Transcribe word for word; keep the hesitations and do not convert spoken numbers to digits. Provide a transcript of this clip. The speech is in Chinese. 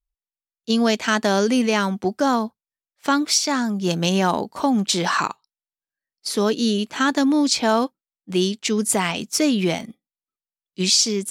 因为他的力量不够，方向也没有控制好，所以他的木球离主宰最远。于是